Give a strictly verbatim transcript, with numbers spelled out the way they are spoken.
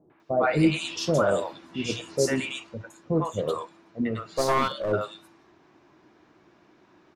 By age twelve, he had studied the Koto and was fond of